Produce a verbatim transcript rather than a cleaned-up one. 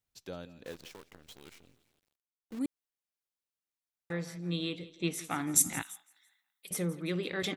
done as a short-term solution. We need these funds now. It's a really urgent